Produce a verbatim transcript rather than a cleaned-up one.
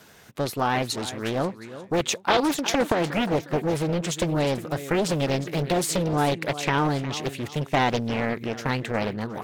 those lives as real, which I wasn't sure if I agreed with, but was an interesting way of, of phrasing it, and, and does seem like a challenge if you think that and you're, you're trying to write a memoir.